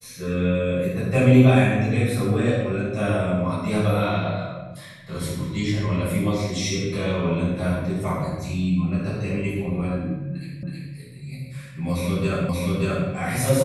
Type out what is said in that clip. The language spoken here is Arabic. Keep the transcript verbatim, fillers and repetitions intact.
بس آه، انت بتعمل ايه بقى؟ يعني انت جايب سواق ولا انت مقضيها بقى ترانسبورتيشن، ولا في باص للشركة، ولا انت بتدفع بنزين، ولا انت بتعمل ايه في موضوع ال... ال- ال- يعني المواصلات دي؟ انا المواصلات دي انا احساس